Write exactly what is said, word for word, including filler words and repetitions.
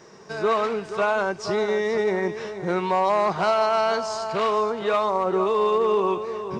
زلفت این ما هست و یارو